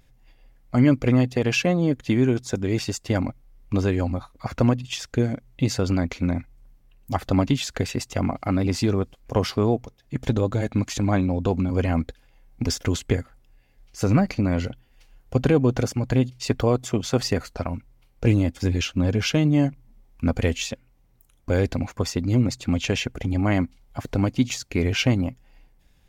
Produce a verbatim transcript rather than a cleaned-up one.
В момент принятия решения активируются две системы. Назовем их автоматическая и сознательная. Автоматическая система анализирует прошлый опыт и предлагает максимально удобный вариант – быстрый успех. Сознательная же потребует рассмотреть ситуацию со всех сторон, принять взвешенное решение, напрячься. Поэтому в повседневности мы чаще принимаем автоматические решения,